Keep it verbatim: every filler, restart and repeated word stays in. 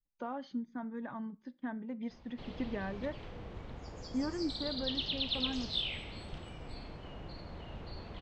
Daha şimdi sen böyle anlatırken bile bir sürü fikir geldi. Diyorum ki böyle şey falan yap.